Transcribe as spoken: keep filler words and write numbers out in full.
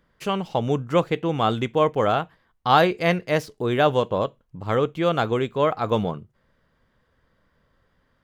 সমুদ্ৰ সেতু মালদ্বীপৰ পৰা আই এন এছ ঐৰাৱতত ভাৰতীয় নাগৰিকৰ আগমন